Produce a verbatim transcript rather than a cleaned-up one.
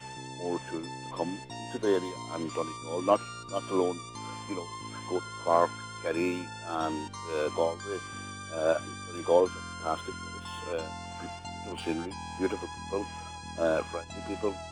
more to come into the area and Donegal, not not alone, you know, go to Cork, Kerry and uh, Galway. Uh, Donegal is a fantastic place, uh, beautiful scenery, beautiful people, uh, friendly people.